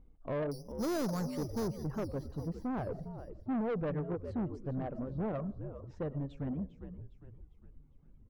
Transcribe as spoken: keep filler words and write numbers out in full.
Or where won't you please to help us to decide? You know better what suits the mademoiselle, said Miss Rennie.